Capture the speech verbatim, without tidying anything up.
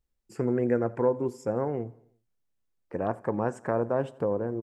se eu não me engano, a produção gráfica mais cara da história.